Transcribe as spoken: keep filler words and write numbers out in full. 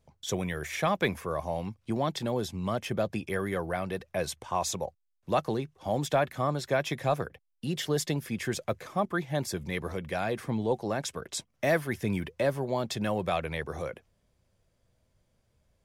So when you're shopping for a home, you want to know as much about the area around it as possible. Luckily, Homes dot com has got you covered. Each listing features a comprehensive neighborhood guide from local experts. Everything you'd ever want to know about a neighborhood.